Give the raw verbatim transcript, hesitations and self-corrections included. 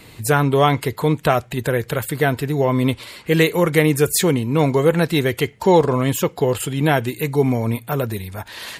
utilizzando anche contatti tra i trafficanti di uomini e le organizzazioni non governative che corrono in soccorso di navi e gommoni alla deriva.